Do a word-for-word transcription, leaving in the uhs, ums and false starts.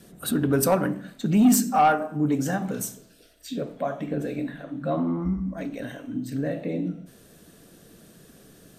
a suitable solvent. So these are good examples. Instead of particles, I can have gum, I can have gelatin,